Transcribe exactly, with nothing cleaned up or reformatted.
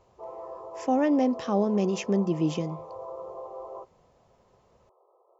Foreign Manpower Management Division